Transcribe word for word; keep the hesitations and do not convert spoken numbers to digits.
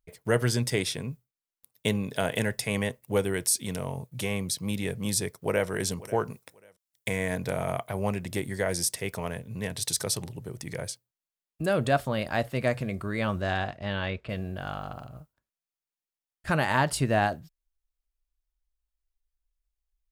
representation in uh, entertainment, whether it's, you know, games, media, music, whatever, is important. Whatever, whatever. And uh, I wanted to get your guys' take on it and yeah, just discuss it a little bit with you guys. No, definitely. I think I can agree on that. And I can uh, kind of add to that.